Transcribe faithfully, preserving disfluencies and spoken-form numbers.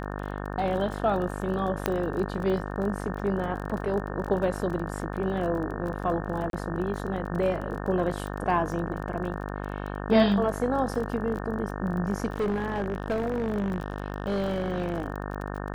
Aí elas falam assim, nossa, eu, eu te vejo tão disciplinada, porque eu, eu converso sobre disciplina, eu, eu falo com elas sobre isso, né, de, quando elas trazem pra mim. E ela fala assim, nossa, eu te vejo tão disciplinado, tão é,